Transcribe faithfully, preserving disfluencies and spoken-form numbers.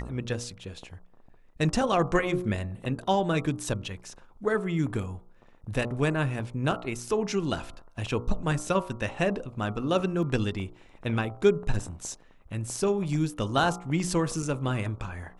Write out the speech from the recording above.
a majestic gesture, and tell our brave men and all my good subjects, wherever you go, that when I have not a soldier left, I shall put myself at the head of my beloved nobility and my good peasants, and so use the last resources of my empire,